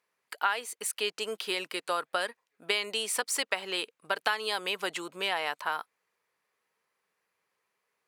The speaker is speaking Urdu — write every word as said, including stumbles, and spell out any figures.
آئس اسکیٹنگ کھیل کے طور پر بینڈی سب سے پہلے برطانیہ میں وجود میں آیا تھا۔